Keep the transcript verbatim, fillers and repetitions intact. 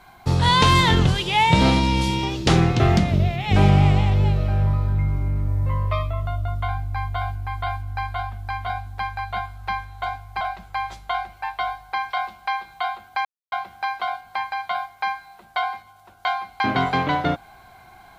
Oh, yeah, yeah.